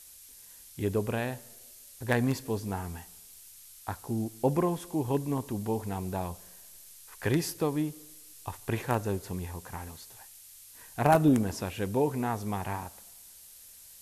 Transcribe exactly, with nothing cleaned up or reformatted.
Je dobré, ak aj my spoznáme, akú obrovskú hodnotu Boh nám dal v Kristovi a v prichádzajúcom jeho kráľovstve. Radujme sa, že Boh nás má rád.